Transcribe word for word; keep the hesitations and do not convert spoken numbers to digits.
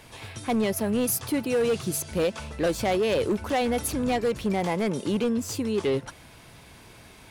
한 여성이 스튜디오에 기습해 러시아의 우크라이나 침략을 비난하는 이른 시위를